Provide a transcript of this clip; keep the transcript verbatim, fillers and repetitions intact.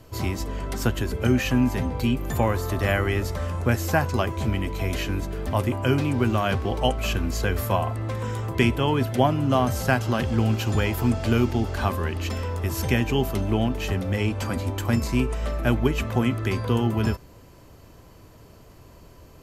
such as oceans and deep forested areas where satellite communications are the only reliable option so far. Beidou is one last satellite launch away from global coverage. It's scheduled for launch in May twenty twenty, at which point Beidou will have